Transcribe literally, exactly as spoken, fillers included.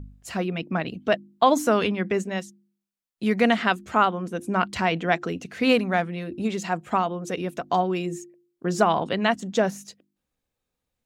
It's how you make money. But also in your business, you're going to have problems that's not tied directly to creating revenue. You just have problems that you have to always resolve. And that's just